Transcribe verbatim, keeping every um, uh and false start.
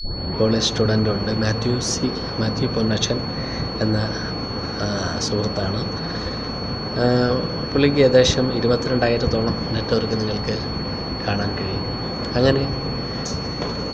College student ഉണ്ട്. Mathew C Mathew Ponnachan എന്ന സുഹൃത്താണ്. പുള്ളിക്ക് ഏകദേശം ഇരുപത്തിരണ്ടായിരത്തോളം നെറ്റ്വർക്ക് നിങ്ങൾക്ക് കാണാൻ കഴിയും. അങ്ങനെ